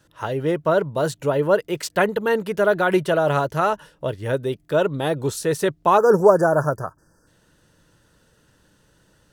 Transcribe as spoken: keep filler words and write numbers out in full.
Highway पर bus driver एक stuntman की तरह गाड़ी चला रहा था और यह देख कर मैं गुस्से से पागल हुआ जा रहा था।